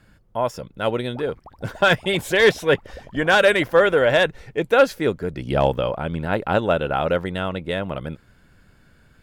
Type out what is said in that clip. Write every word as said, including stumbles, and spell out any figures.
Awesome. Now what are you going to do? I mean, seriously, you're not any further ahead. It does feel good to yell, though. I mean, I, I let it out every now and again when I'm in